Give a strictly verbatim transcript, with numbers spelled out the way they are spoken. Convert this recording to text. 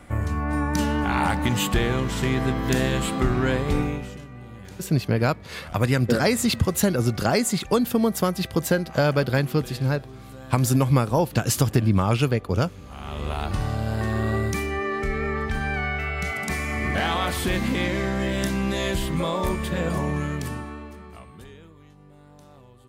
I can still see the desperation. Nicht mehr gehabt, aber die haben dreißig Prozent, also dreißig und fünfundzwanzig Prozent äh, bei dreiundvierzig Komma fünf haben sie nochmal rauf. Da ist doch denn die Marge weg, oder?